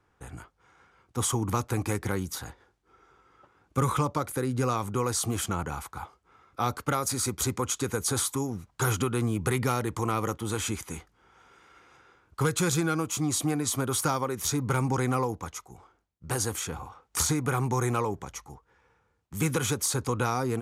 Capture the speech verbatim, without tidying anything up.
To jsou dva tenké krajíce. Pro chlapa, který dělá v dole, směšná dávka. A k práci si připočtěte cestu každodenní brigády po návratu ze šichty. K večeři na noční směny jsme dostávali tři brambory na loupačku. Beze všeho. Tři brambory na loupačku. Vydržet se to dá, jen